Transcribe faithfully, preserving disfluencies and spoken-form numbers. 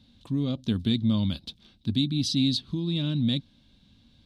Grew up their big moment. The B B C's Julian Meg